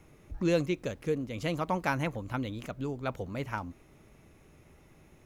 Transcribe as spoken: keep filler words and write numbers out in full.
เรื่องที่เกิดขึ้นอย่างเช่นเขาต้องการให้ผมทำอย่างนี้กับลูกแล้วผมไม่ท